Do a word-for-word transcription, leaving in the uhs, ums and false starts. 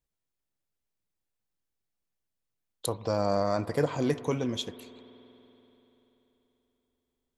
طب ده انت كده حليت كل المشاكل.